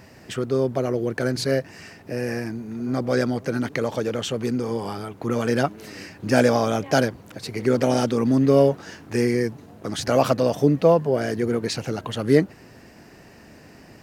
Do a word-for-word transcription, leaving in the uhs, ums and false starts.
Y sobre todo para los huercalenses eh, no podíamos tener más que los ojos llorosos viendo al cura Valera ya elevado al altar. Así que quiero trasladar a todo el mundo de cuando se trabaja todos juntos, pues yo creo que se hacen las cosas bien.